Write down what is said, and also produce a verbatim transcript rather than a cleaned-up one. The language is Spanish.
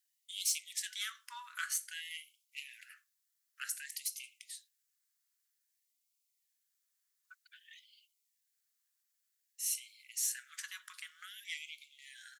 y sin mucho tiempo hasta, eh, hasta estos tiempos. Sí, hace mucho tiempo que no había